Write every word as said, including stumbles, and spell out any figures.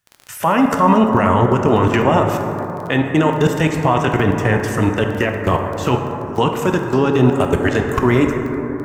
Find common ground with the ones you love. And, you know, this takes positive intent from the get-go. So look for the good in others and create